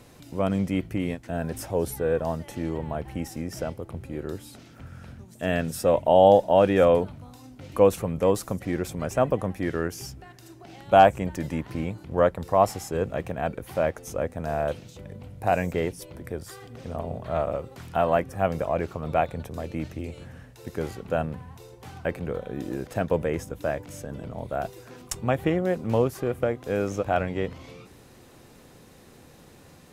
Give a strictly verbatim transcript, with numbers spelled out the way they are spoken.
running D P, and it's hosted onto my P C sampler computers. And so all audio goes from those computers, from my sample computers, back into D P, where I can process it. I can add effects, I can add pattern gates, because you know uh, I like having the audio coming back into my D P, because then I can do uh, tempo-based effects and, and all that. My favorite Mosu effect is the pattern gate.